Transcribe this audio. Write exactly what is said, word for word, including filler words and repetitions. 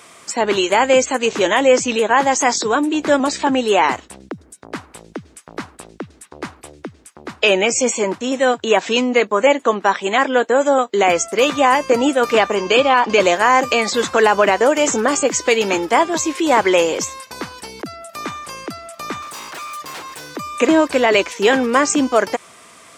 habilidades adicionales y ligadas a su ámbito más familiar. En ese sentido, y a fin de poder compaginarlo todo, la estrella ha tenido que aprender a delegar en sus colaboradores más experimentados y fiables. Creo que la lección más importante